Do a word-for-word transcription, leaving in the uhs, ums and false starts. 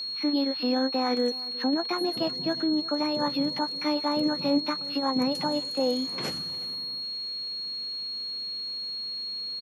すぎる仕様である。そのため結局ニコライは重特化以外の選択肢はないと言っていい。